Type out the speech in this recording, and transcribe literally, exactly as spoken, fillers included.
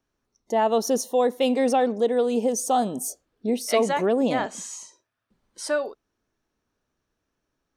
Davos's four fingers are literally his sons. You're so exactly, brilliant. Yes. So,